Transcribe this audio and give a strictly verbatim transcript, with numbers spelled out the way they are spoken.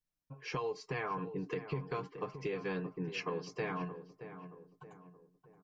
Charlestown in the kickoff of the event in Charlestown.